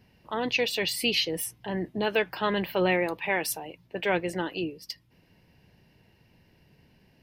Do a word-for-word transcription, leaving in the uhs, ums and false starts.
Onchocerciasis, another common filarial parasite, the drug is not used.